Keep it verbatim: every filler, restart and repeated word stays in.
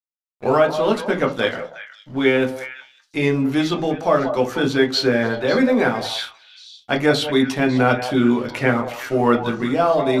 All right, so let's pick up there. With invisible particle physics and everything else, I guess we tend not to account for the reality